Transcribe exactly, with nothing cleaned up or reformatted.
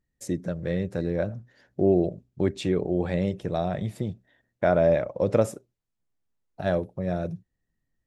Si também, tá ligado? O, o tio, o Hank lá, enfim. Cara, é outras. É, o cunhado.